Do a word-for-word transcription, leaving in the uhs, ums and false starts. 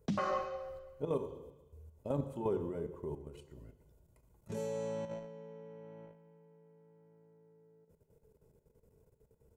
Hello, I'm Floyd Red Crow Westerman.